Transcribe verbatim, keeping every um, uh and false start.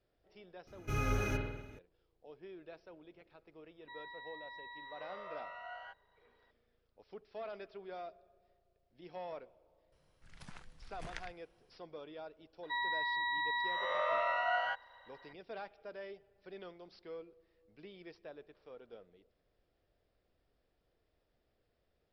till dessa olika kategorier och hur dessa olika kategorier bör förhålla sig till varandra. Och fortfarande tror jag vi har sammanhanget som börjar i tolfte versen i det fjärde kapitlet. Låt ingen förakta dig för din ungdoms skull, bliv istället ett föredöme.